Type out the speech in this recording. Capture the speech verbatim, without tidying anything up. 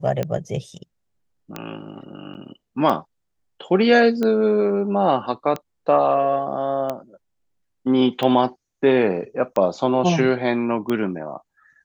があればぜひ。うーん。まあ、とりあえず、まあ、博多に泊まって、やっぱその周辺のグルメは